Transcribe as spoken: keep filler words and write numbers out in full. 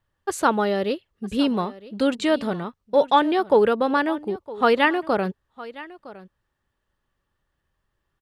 ସମୟରେ ଭୀମ ଦୁର୍ଯ୍ୟୋଧନ ଓ ଅନ୍ୟ କୌରବମାନଙ୍କୁ ହଇରାଣ କରନ୍ତି ହଇରାଣ କରନ୍ତି